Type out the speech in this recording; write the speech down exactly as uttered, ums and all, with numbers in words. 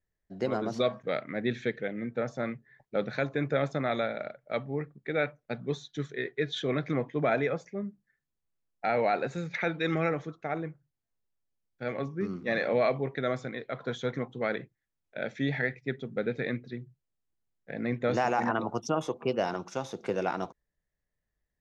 ما قدمها مثلا. بالظبط بقى، ما دي الفكره، ان انت مثلا لو دخلت انت مثلا على اب وورك وكده، هتبص تشوف ايه إيه الشغلانات المطلوبه عليه اصلا، او على اساس تحدد ايه المهاره اللي المفروض تتعلم. فاهم قصدي؟ يعني امم. هو اب وورك كده مثلا ايه اكتر الشغلات اللي مكتوب عليه؟ آه، في حاجات كتير بتبقى داتا انتري، ان انت لا مثلا لا، انا ما تنظم. كنتش اقصد كده، انا ما كنتش اقصد كده، لا انا